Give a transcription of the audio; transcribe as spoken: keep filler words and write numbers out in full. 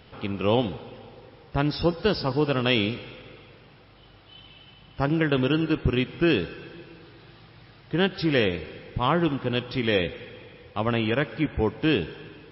பார்க்கின்றோம். தன் சொந்த சகோதரனை தங்களிடமிருந்து பிரித்து கிணற்றிலே, பாழும் கிணற்றிலே அவனை இறக்கி போட்டு